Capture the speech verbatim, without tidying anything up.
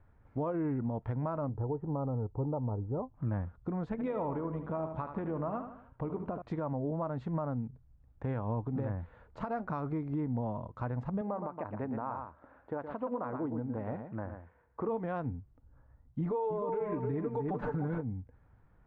월 뭐 백만 원, 백오십만 원을 번단 말이죠. 네. 그러면 생계가 어려우니까 과태료나 벌금 딱지가 뭐 오만 원, 십만 원 돼요. 근데 네. 차량 가격이 뭐 가령 삼백만 원밖에 안 된다. 제가 차종은 알고 있는데 네. 그러면 이거를 내는 것보다는